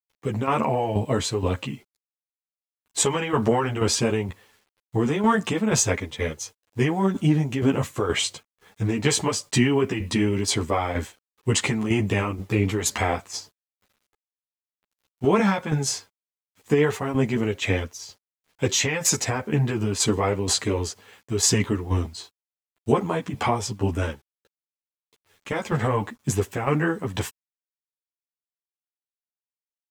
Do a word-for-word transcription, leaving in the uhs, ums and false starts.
but not all are so lucky. So many were born into a setting where they weren't given a second chance. They weren't even given a first, and they just must do what they do to survive, which can lead down dangerous paths. What happens if they are finally given a chance? A chance to tap into those survival skills, those sacred wounds. What might be possible then? Catherine Hogue is the founder of Def-